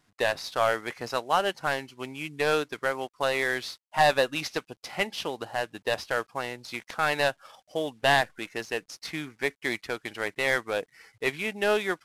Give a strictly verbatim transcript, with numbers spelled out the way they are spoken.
Death Star, because a lot of times when you know the Rebel players have at least a potential to have the Death Star plans, you kind of hold back because that's two victory tokens right there. But if you know your